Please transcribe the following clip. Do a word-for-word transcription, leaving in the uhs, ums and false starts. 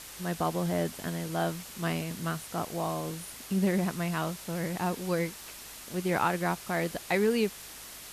my bobbleheads, and I love my mascot walls, either at my house or at work, with your autograph cards. I really